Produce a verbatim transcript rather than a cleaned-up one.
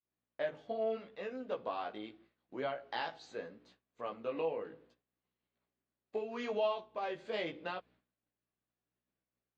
at home in the body, we are absent from the Lord. For we walk by faith, not